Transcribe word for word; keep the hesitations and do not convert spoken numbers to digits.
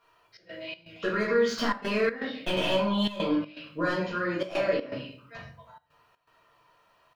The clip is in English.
The rivers Tyre and Aniene run through the area.